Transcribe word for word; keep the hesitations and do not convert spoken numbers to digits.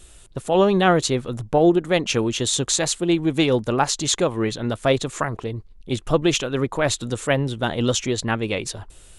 The following narrative of the bold adventure which has successfully revealed the last discoveries and the fate of Franklin is published at the request of the friends of that illustrious navigator.